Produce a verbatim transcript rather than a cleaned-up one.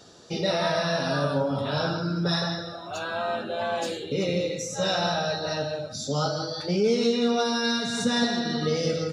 محمد عليه السلام صل وسلم